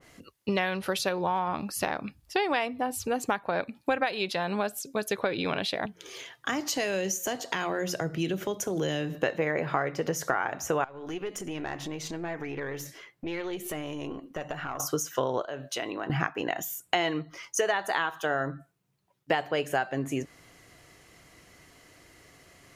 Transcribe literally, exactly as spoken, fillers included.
known for so long. So, so anyway, that's, that's my quote. What about you, Jen? What's, what's a quote you want to share? I chose, such hours are beautiful to live, but very hard to describe. So I will leave it to the imagination of my readers, merely saying that the house was full of genuine happiness. And so that's after Beth wakes up and sees